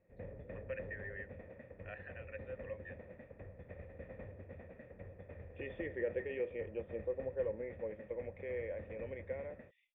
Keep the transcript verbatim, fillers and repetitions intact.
Parecido, digo yo, al resto de Colombia. Sí, sí, fíjate que yo, si- yo siento como que lo mismo, yo siento como que aquí en Dominicana